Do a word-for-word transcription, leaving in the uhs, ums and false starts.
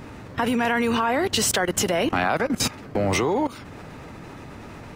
Have you met our new hire? Just started today. I haven't. Bonjour.